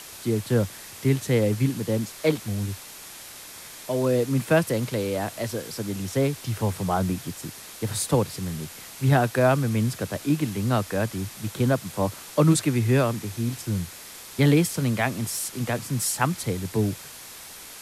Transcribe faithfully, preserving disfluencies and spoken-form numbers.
direktør, deltager i Vild med Dans, alt muligt. Og øh, min første anklage er, altså som jeg lige sagde, de får for meget medietid. Jeg forstår det simpelthen ikke. Vi har at gøre med mennesker, der ikke længere gør det, vi kender dem for, og nu skal vi høre om det hele tiden. Jeg læste sådan en gang en, en gang sådan en samtalebog